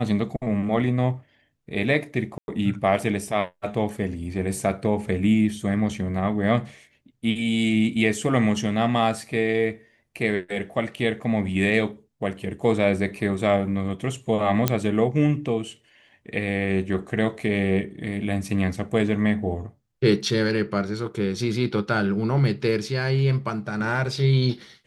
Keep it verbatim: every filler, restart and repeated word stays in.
haciendo como un molino eléctrico y parce, él está todo feliz, él está todo feliz, todo emocionado, weón. Y, y eso lo emociona más que, que ver cualquier como video, cualquier cosa, desde que, o sea, nosotros podamos hacerlo juntos, eh, yo creo que eh, la enseñanza puede ser mejor. Qué chévere, parce, eso que sí, sí, total. Uno meterse ahí, empantanarse y,